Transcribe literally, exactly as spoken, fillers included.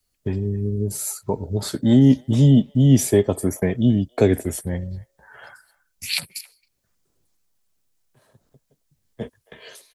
えー、すごい、面白い。いい、いい、いい生活ですね。いいいっかげつですね。